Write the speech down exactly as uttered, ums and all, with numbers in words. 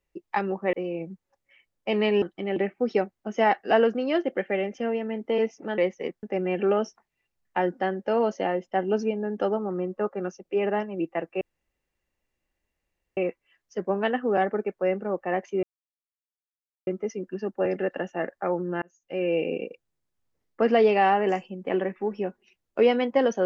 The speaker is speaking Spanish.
a mujeres eh, en el, en el refugio. O sea, a los niños de preferencia obviamente es más eh, tenerlos al tanto, o sea, estarlos viendo en todo momento, que no se pierdan, evitar que eh, se pongan a jugar porque pueden provocar accidentes o incluso pueden retrasar aún más eh, pues la llegada de la gente al refugio. Obviamente los